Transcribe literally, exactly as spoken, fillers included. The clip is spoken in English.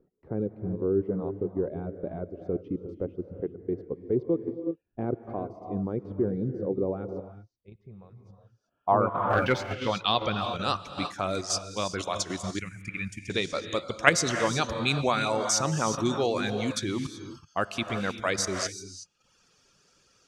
kind of conversion off of your ads. The ads are so cheap, especially compared to Facebook. Facebook ad costs, in my experience, over the last eighteen months, are are just going up and up and up because, well, there's lots of reasons we don't have to get into today, but but the prices are going up. Meanwhile, somehow Google and YouTube are keeping their prices